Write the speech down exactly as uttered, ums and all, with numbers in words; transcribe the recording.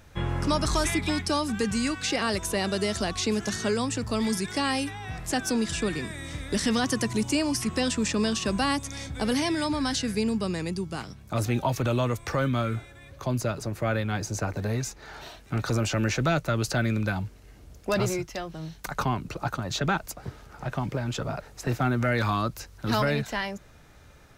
כמו בכל סיפור טוב, בדיוק כשאלכס היה בדרך להגשים את החלום של כל מוזיקאי, צצו מכשולים. לחברת התקליטים הוא סיפר שהוא שומר שבת, אבל הם לא ממש הבינו במה מדובר. I was being offered a lot of promo concerts on Friday nights and Saturdays, and because I'm shomer Shabbat, I was turning them down. What did you tell them? I can't, I can't, it's Shabbat. I can't play on Shabbat. So they found it very hard. It was How very... many times?